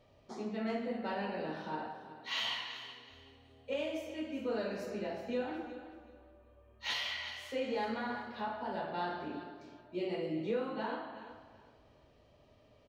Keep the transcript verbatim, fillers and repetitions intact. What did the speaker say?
Simplemente para relajar. Este tipo de respiración se llama Kapalabhati. Viene del yoga